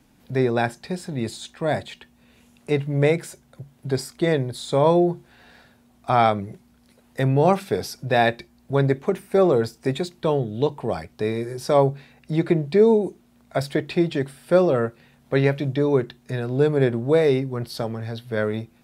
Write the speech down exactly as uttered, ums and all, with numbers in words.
the elasticity is stretched, it makes the skin so um, amorphous that when they put fillers, they just don't look right. They, so you can do a strategic filler, but you have to do it in a limited way when someone has very